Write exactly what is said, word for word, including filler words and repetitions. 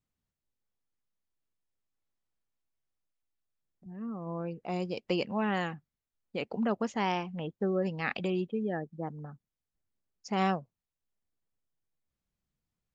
Đó rồi, ê, vậy tiện quá à. Vậy cũng đâu có xa, ngày xưa thì ngại đi chứ giờ dành mà. Sao?